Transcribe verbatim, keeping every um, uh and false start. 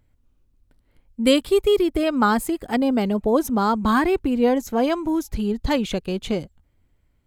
દેખીતી રીતે, માસિક અને મેનોપોઝમાં ભારે પિરિયડ સ્વયંભૂ સ્થિર થઈ શકે છે.